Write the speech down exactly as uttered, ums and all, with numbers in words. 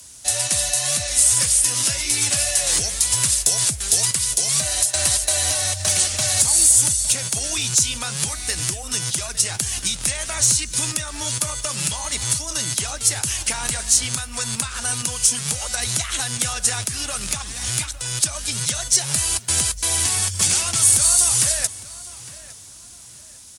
보이지만 놀 땐 노는 여자 이때다 싶으면 묶었던 머리 푸는 여자 가렸지만 웬만한 노출보다 야한 여자 그런 감각적인 여자